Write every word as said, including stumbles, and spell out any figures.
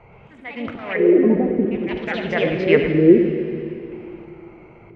Megan Forward. W W T O P.